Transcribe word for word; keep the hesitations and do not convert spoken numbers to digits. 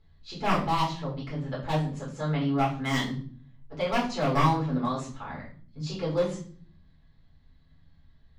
She felt bashful because of the presence of so many rough men, but they left her alone for the most part, and she could listen